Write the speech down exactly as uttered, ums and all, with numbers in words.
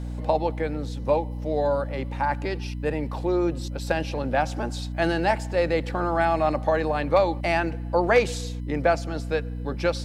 Republicans vote for a package that includes essential investments, and the next day they turn around on a party line vote and erase the investments that were just